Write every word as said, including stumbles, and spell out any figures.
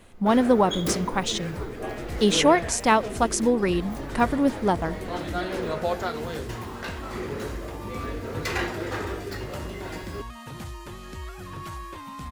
one of the weapons in question. A short, stout, flexible reed covered with leather.